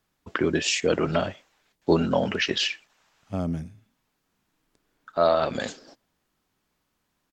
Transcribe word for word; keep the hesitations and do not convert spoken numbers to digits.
plus au-dessus, Adonai, au nom de Jésus. Amen. Amen.